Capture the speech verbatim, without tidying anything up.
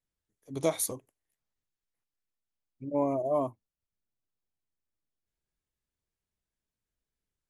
بتحصل. هو اه